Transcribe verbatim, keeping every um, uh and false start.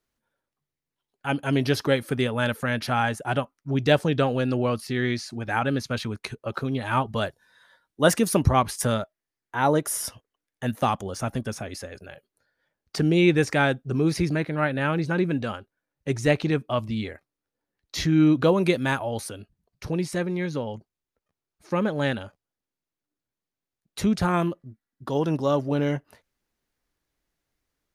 I, I mean, just great for the Atlanta franchise. I don't, we definitely don't win the World Series without him, especially with Acuna out. But let's give some props to Alex Anthopoulos. I think that's how you say his name. To me, this guy, the moves he's making right now, and he's not even done. Executive of the year. To go and get Matt Olson, twenty-seven years old, from Atlanta, two-time Golden Glove winner.